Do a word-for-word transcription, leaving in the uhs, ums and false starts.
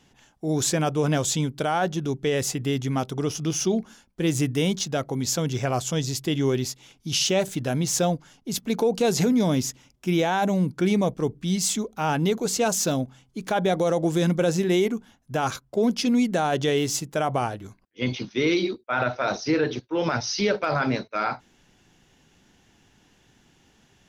O senador Nelsinho Trade, do P S D de Mato Grosso do Sul, presidente da Comissão de Relações Exteriores e chefe da missão, explicou que as reuniões criaram um clima propício à negociação e cabe agora ao governo brasileiro dar continuidade a esse trabalho. A gente veio para fazer a diplomacia parlamentar